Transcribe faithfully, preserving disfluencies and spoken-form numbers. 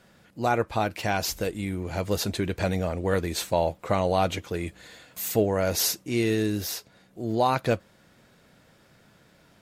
latter podcast that you have listened to, depending on where these fall chronologically for us, is Lockup.